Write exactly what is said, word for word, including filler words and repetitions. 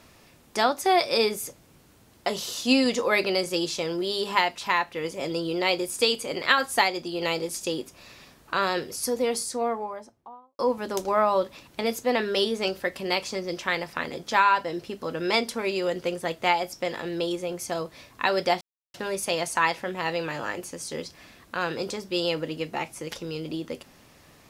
Delta is a huge organization. We have chapters in the United States and outside of the United States. Um, so there's sorors all over the world, and it's been amazing for connections and trying to find a job and people to mentor you and things like that. It's been amazing. So I would definitely say, aside from having my line sisters um, and just being able to give back to the community, the